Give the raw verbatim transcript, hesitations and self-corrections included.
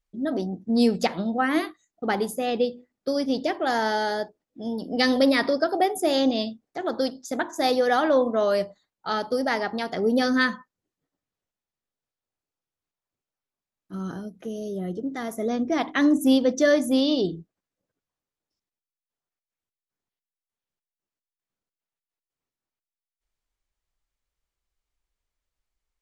nó bị nhiều chặng quá, thôi bà đi xe đi. Tôi thì chắc là gần bên nhà tôi có cái bến xe nè, chắc là tôi sẽ bắt xe vô đó luôn, rồi uh, tôi với bà gặp nhau tại Quy Nhơn ha. Ờ, ok, rồi chúng ta sẽ lên kế hoạch ăn gì và chơi gì.